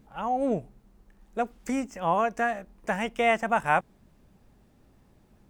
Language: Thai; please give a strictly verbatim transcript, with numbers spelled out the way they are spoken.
เอ้าแล้วพี่อ๋อจะจะให้แก้ใช่ป่ะครับ